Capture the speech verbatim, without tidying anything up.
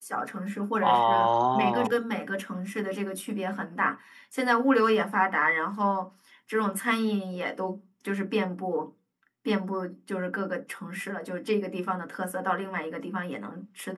小城市，或者是每个跟每个城市的这个区别很大。现在物流也发达，然后这种餐饮也都就是遍布遍布就是各个城市了，就是这个地方的特色到另外一个地方也能吃